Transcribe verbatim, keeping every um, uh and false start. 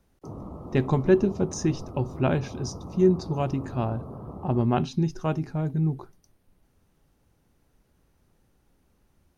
Der komplette Verzicht auf Fleisch ist vielen zu radikal, aber manchen nicht radikal genug.